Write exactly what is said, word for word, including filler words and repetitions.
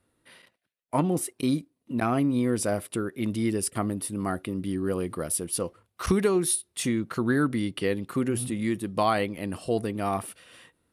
almost eight, nine years after Indeed has come into the market and be really aggressive. So kudos to Career Beacon, kudos mm-hmm. to you to buying and holding off